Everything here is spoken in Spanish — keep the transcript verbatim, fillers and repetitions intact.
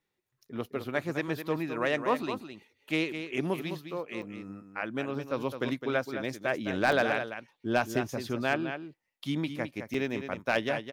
los personajes de Emma Stone y de Ryan Gosling, que hemos visto en al menos estas dos películas, en esta y en La La Land, la sensacional química que tienen en pantalla,